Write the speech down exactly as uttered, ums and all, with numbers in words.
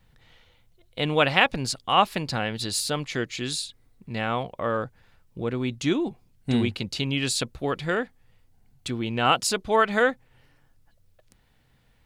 And what happens oftentimes is some churches now are, what do we do? Do hmm. we continue to support her? Do we not support her?